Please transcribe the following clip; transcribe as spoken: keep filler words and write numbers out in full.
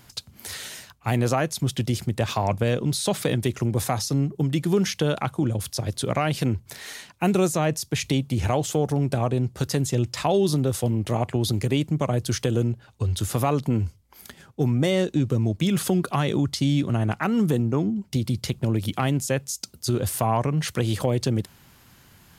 Einerseits musst du dich mit der Hardware- und Softwareentwicklung befassen, um die gewünschte Akkulaufzeit zu erreichen. Andererseits besteht die Herausforderung darin, potenziell Tausende von drahtlosen Geräten bereitzustellen und zu verwalten. Um mehr über Mobilfunk-I O T und eine Anwendung, die die Technologie einsetzt, zu erfahren, spreche ich heute mit